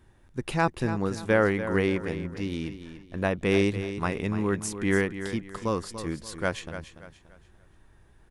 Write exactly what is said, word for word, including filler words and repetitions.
The captain was very grave indeed, and I bade my inward spirit keep close to discretion.